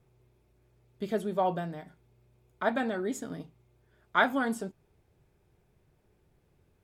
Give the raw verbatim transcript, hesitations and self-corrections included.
Because we've all been there. I've been there recently. I've learned some